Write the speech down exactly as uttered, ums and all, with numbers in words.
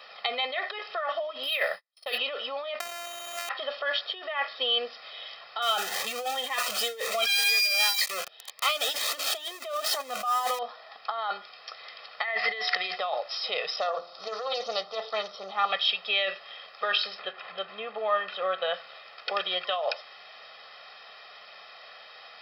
and then they're good for a whole year. So you you only have, after the first two vaccines, um, you only have to do it once a year thereafter. And it's the same dose on the bottle um, as it is for the adults, too. So there really isn't a difference in how much you give versus the, the newborns or the or the adults.